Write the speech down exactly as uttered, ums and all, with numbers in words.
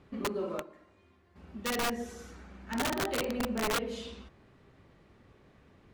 do the work. There is another technique by which